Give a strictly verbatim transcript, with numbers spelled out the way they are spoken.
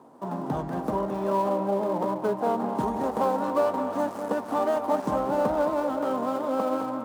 همه دنیا بدم توی قلبم حس تو نکشم